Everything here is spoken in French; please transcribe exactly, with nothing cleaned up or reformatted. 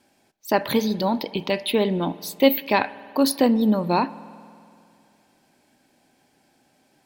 Sa présidente est actuellement Stefka Kostaninova.